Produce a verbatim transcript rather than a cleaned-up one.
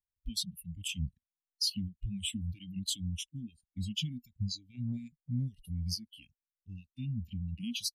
После обучения с помощью в дореволюционных школах изучали так называемые мертвые языки – латынь, древнегреческий,